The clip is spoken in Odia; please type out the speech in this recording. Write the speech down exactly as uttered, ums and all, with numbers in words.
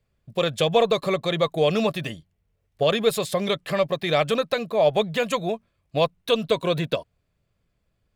ଉପରେ ଜବରଦଖଲ କରିବାକୁ ଅନୁମତି ଦେଇ ପରିବେଶ ସଂରକ୍ଷଣ ପ୍ରତି ରାଜନେତାଙ୍କ ଅବଜ୍ଞା ଯୋଗୁଁ ମୁଁ ଅତ୍ୟନ୍ତ କ୍ରୋଧିତ।